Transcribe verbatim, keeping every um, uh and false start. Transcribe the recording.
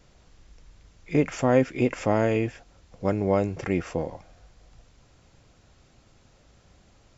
eight five eight five one one three four